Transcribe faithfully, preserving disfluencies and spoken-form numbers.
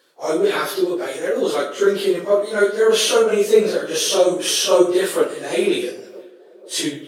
I would have to obey their laws, like drinking in public. You know, there are so many things that are just so, so different and alien to